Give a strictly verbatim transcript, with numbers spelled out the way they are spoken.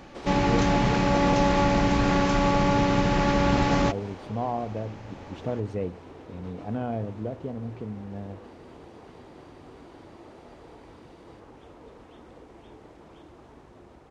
او الصناعه ده بيشتغل ازاي. يعني انا دلوقتي انا ممكن آه،